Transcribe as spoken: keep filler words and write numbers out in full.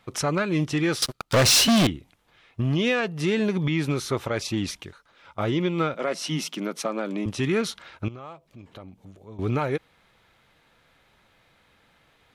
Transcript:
национальный интерес России, не отдельных бизнесов российских, а именно российский национальный интерес на, там, на